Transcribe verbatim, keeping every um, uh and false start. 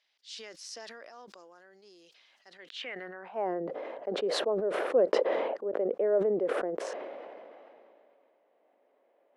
She had set her elbow on her knee and her chin in her hand, and she swung her foot with an air of indifference.